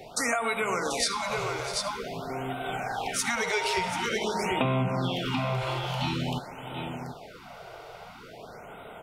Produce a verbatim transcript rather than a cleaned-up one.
See how we doing it. See how we doing it. It's got a good key. It's got a good key.